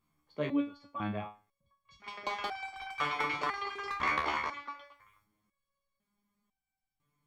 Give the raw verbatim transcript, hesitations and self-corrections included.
Stay with us to find out.